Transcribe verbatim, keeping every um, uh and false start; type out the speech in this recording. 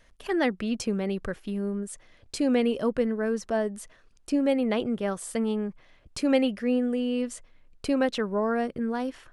Can there be too many perfumes, too many open rosebuds, too many nightingales singing, too many green leaves, too much aurora in life?